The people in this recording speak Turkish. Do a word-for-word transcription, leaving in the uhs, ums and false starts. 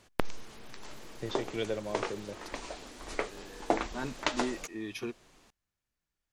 Teşekkür ederim abi senin de. Ben bir e, çocuk